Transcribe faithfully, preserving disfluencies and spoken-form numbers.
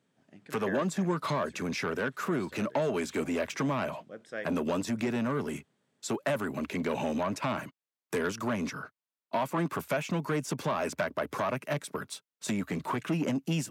For the ones who work hard to ensure their crew can always go the extra mile, and the ones who get in early so everyone can go home on time, there's Grainger, offering professional-grade supplies backed by product experts so you can quickly and easily